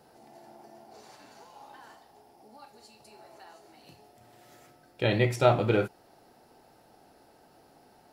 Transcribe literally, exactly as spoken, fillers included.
What would you do without me? Okay, next up, a bit of